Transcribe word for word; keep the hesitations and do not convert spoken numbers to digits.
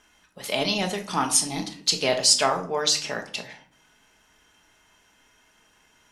with any other consonant to get a Star Wars character.